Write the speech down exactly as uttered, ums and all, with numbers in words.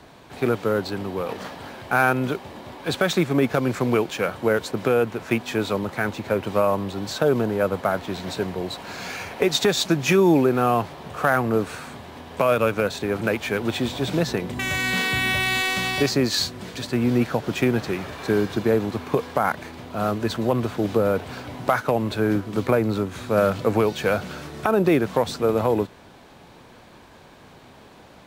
killer birds in the world. And especially for me coming from Wiltshire, where it's the bird that features on the county coat of arms and so many other badges and symbols. It's just the jewel in our crown of biodiversity, of nature, which is just missing. This is just a unique opportunity to, to be able to put back um, this wonderful bird back onto the plains of, uh, of Wiltshire, and indeed across the, the whole of